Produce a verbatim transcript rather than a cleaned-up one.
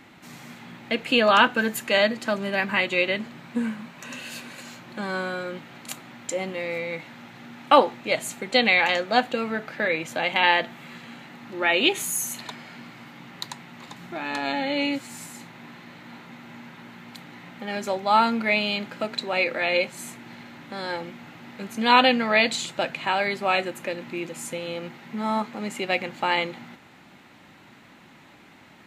I pee a lot, but it's good. It tells me that I'm hydrated. um, dinner. Oh, yes, for dinner I had leftover curry. So I had rice, rice, and it was a long grain cooked white rice. Um, it's not enriched, but calories wise it's going to be the same. No, let me see if I can find